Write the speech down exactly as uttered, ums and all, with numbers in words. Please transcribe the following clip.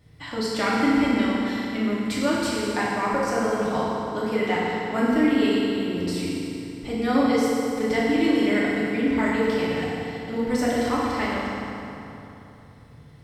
Host Jonathan Penneau in room two oh two at Robert Sutherland Hall, located at one thirty-eight Union Street. Penneau is the deputy leader of the Green Party of Canada and will present a talk titled